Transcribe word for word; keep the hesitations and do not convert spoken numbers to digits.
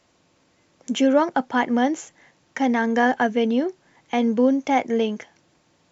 Jurong Apartments Kenanga Avenue and Boon Tat LINK